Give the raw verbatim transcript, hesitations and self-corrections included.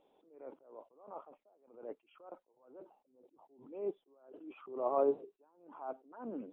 میرسه و خدا نخواسته اگر در کشور قواعد حکومتی خوب نیست و این شوراهای جنگ حتما